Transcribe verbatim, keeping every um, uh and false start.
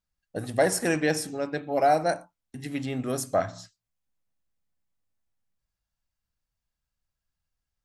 A gente vai escrever a segunda temporada e dividir em duas partes.